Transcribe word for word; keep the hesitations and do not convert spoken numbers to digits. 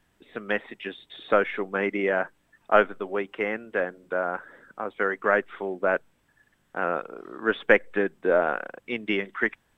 some messages to social media over the weekend, and uh, I was very grateful that uh, respected uh, Indian cricket